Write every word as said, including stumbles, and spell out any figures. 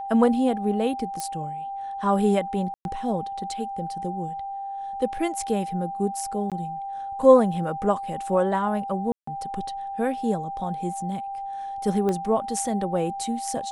And when he had related the story, how he had been compelled to take them to the wood, the prince gave him a good scolding, calling him a blockhead for allowing a woman to put her heel upon his neck, till he was brought to send away two such